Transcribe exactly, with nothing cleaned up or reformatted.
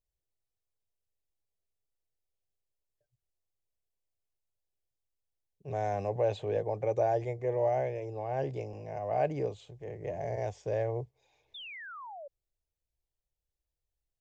Mano, pues eso voy a contratar a alguien que lo haga y no a alguien, a varios que, que hagan aseo.